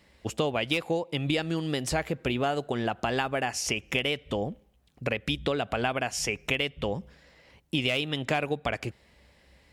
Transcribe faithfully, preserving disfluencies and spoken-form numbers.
Gustavo Vallejo, envíame un mensaje privado con la palabra secreto. Repito, la palabra secreto. Y de ahí me encargo para que